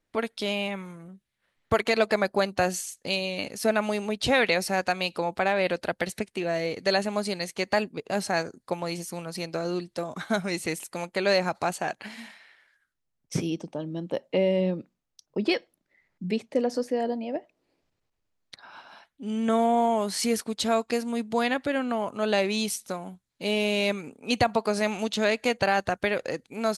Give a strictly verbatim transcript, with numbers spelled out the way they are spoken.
porque, mm, porque lo que me cuentas eh, suena muy, muy chévere, o sea, también como para ver otra perspectiva de, de las emociones que tal, ve- o sea, como dices uno siendo adulto, a veces como que lo deja pasar. Sí, totalmente. Eh, oye, ¿viste La Sociedad de la Nieve? No, sí he escuchado que es muy buena, pero no, no la he visto. Em, y tampoco sé mucho de qué trata, pero eh, no